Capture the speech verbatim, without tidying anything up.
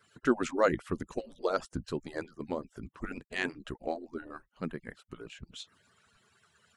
Victor was right, for the cold lasted till the end of the month and put an end to all their hunting expeditions.